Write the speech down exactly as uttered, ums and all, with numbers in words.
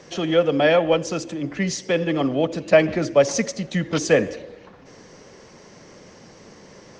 year, the Mayor wants us to increase spending on water tankers by sixty-two percent.